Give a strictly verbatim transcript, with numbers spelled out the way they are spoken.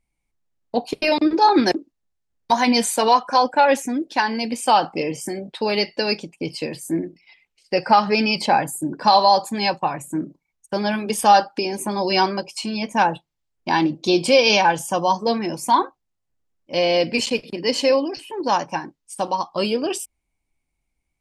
Okey, onu da anlarım. Ama hani sabah kalkarsın, kendine bir saat verirsin, tuvalette vakit geçirirsin, işte kahveni içersin, kahvaltını yaparsın. Sanırım bir saat bir insana uyanmak için yeter. Yani gece eğer sabahlamıyorsan e, bir şekilde şey olursun zaten. Sabah ayılırsın.